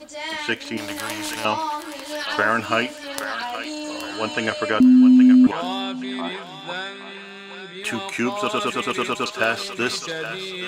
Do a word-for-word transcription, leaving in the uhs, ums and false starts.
sixteen degrees now, Fahrenheit. Uh, one thing I forgot, one thing I forgot. Two cubes of test this.